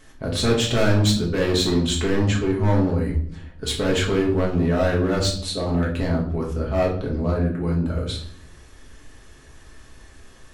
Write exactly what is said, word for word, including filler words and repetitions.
At such times the bay seems strangely homely, especially when the eye rests on our camp with the hut and lighted windows.